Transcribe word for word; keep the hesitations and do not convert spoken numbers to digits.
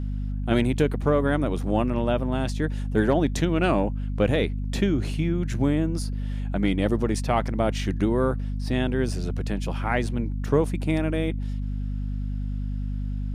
I mean, he took a program that was one and eleven last year. They're only two and oh, but hey, two huge wins. I mean, everybody's talking about Shedeur Sanders as a potential Heisman Trophy candidate.